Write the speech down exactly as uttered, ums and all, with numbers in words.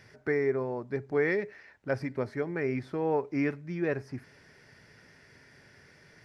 pero después la situación me hizo ir diversificando